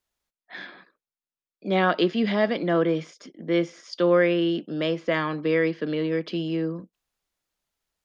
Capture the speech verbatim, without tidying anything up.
Now, if you haven't noticed, this story may sound very familiar to you.